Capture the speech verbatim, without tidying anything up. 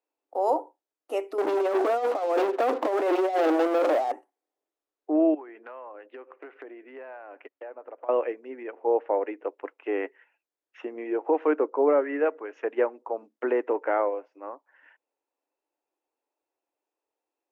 O que tu videojuego favorito cobre vida en el mundo real. Uy, no, yo preferiría quedarme atrapado en mi videojuego favorito, porque si mi videojuego favorito cobra vida, pues sería un completo caos, ¿no?